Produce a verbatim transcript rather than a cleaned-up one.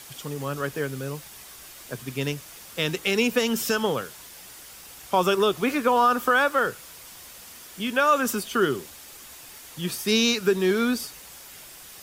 Verse twenty-one, right there in the middle, at the beginning. And anything similar. Paul's like, look, we could go on forever. You know this is true. You see the news.